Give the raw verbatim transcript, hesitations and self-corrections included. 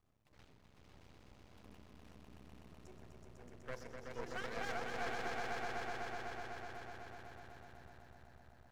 Press